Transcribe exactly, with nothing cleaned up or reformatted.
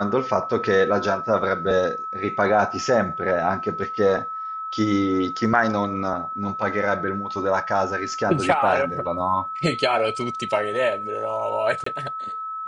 il fatto che la gente avrebbe ripagati sempre, anche perché chi, chi mai non, non pagherebbe il mutuo della casa È rischiando di chiaro, perderla, no? è chiaro, tutti pagherebbero, no? A voglia.